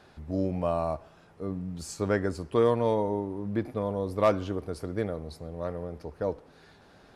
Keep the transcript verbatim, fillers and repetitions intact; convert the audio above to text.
guma, svega. To je ono bitno, ono zdravlje životne sredine, odnosno environmental health.